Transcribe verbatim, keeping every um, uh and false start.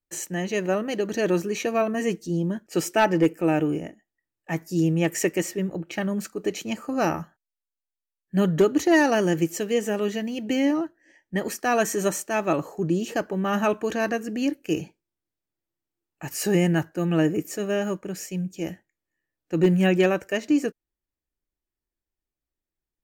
jasné, že velmi dobře rozlišoval mezi tím, co stát deklaruje, a tím, jak se ke svým občanům skutečně chová. No dobře, ale levicově založený byl, neustále se zastával chudých a pomáhal pořádat sbírky. A co je na tom levicového, prosím tě? To by měl dělat každý